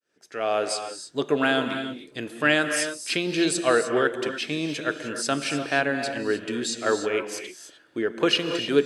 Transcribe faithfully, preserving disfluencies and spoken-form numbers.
Draws. Look around you. In France, changes are at work to change our consumption patterns and reduce our waste. We are pushing to do it